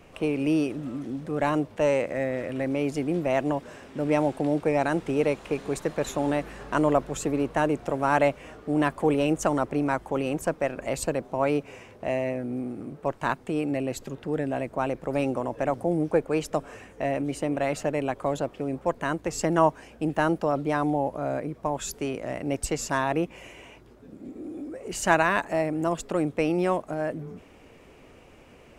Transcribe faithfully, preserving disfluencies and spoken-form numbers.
Che lì durante eh, le mesi d'inverno dobbiamo comunque garantire che queste persone hanno la possibilità di trovare un'accoglienza, una prima accoglienza per essere poi eh, portati nelle strutture dalle quali provengono, però comunque questo eh, mi sembra essere la cosa più importante, se no intanto abbiamo eh, i posti eh, necessari. Sarà eh, nostro impegno eh,